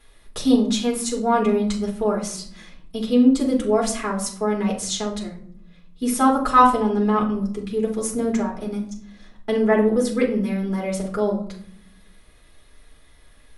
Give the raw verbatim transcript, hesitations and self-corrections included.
King chanced to wander into the forest, and came to the dwarf's house for a night's shelter. He saw the coffin on the mountain with the beautiful snowdrop in it, and read what was written there in letters of gold.